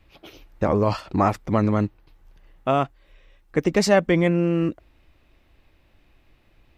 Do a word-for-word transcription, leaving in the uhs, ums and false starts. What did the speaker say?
Ya Allah, maaf teman-teman. Uh, ketika saya pengen